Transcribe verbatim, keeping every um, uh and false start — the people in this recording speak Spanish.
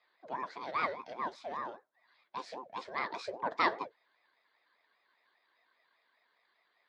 Por lo general, el álgebra es, es, una, es importante.